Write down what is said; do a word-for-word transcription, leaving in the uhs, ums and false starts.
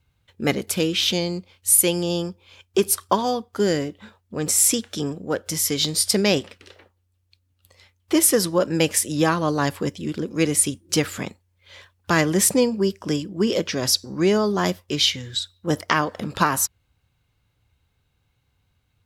meditation, singing. It's all good when seeking what decisions to make. This is what makes Yala Life with Eurydice different. By listening weekly, we address real life issues without impossible.